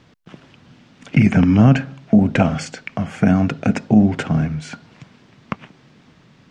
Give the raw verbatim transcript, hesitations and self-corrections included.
Either mud or dust are found at all times.